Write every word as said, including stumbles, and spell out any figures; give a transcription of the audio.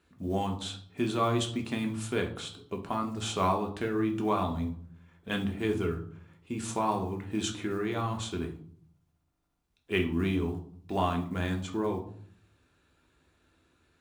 Once his eyes became fixed upon the solitary dwelling, and hither he followed his curiosity. A real blind man's rope.